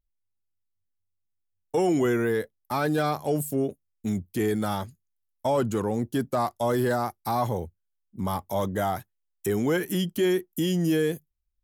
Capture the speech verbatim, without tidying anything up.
O nwere anya ụfụ nke na ọ jụrụ nkịta ọhịa ahụ ma ọ ga-enwe ike inye